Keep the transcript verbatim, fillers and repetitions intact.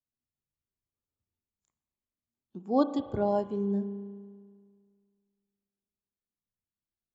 Вот и правильно.